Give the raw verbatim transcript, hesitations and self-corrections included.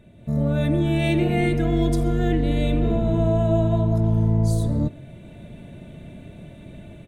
Premier-né d'entre les morts.